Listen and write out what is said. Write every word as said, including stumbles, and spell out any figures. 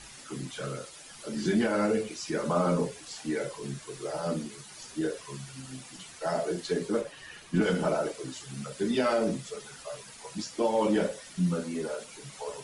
cominciare a disegnare, che sia a mano, che sia con i programmi, che sia con il digitale, eccetera. Bisogna imparare quali sono i materiali, bisogna fare un po' di storia, in maniera anche un po'